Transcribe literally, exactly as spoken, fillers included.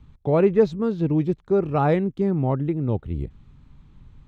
کالجس منٛز روٗزِتھ کٔر رایَن کینٛہہ ماڈلنگ نوکریہِ۔